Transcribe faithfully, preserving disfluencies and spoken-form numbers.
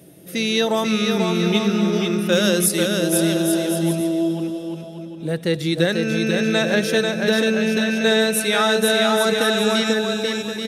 كثيرا منهم فاسقون لتجدن أشد الناس عداوة